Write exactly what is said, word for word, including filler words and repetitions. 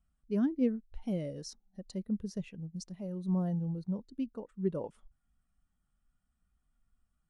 The idea of pears had taken possession of Mister Hale's mind and was not to be got rid of.